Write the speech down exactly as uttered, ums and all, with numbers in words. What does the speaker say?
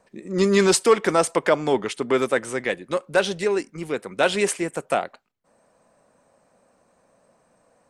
Не, не настолько нас пока много, чтобы это так загадить. Но даже дело не в этом. Даже если это так,